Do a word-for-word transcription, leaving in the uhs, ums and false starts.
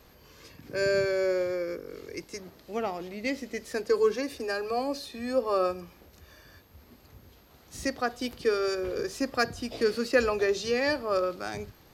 euh, était, voilà, l'idée c'était de s'interroger finalement sur euh, ces pratiques, euh, ces pratiques sociales langagières, euh, ben,